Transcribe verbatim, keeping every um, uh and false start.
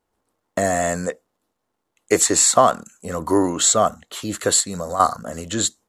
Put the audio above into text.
And it's his son, you know, Guru's son, Keith Kasim Alam, and he just